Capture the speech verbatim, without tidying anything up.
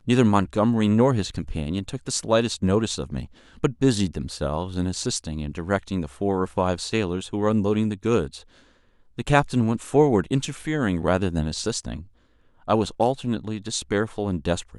Neither Montgomery nor his companion took the slightest notice of me, but busied themselves in assisting and directing the four or five sailors who were unloading the goods. The captain went forward, interfering rather than assisting. I was alternately despairful and desperate.